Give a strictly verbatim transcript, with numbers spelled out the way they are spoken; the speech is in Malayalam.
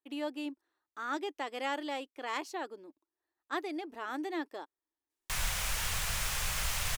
വീഡിയോ ഗെയിം ആകെ തകരാറിലായി ക്രാഷ് ആകുന്നു. അത് എന്നെ ഭ്രാന്തനാക്കാ.